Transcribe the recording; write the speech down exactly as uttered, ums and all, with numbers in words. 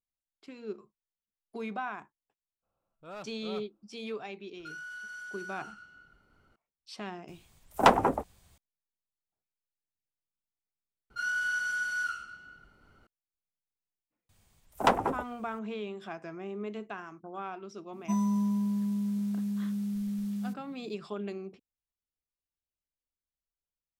ชื่อกุยบ้า เออ G เออ G U I B A กุยบ้า ใช่ ฟังบางเพลงค่ะ แต่ไม่ไม่ได้ตาม เพราะว่ารู้สึกว่าแมสแล้วก็มีอีกคนหนึ่ง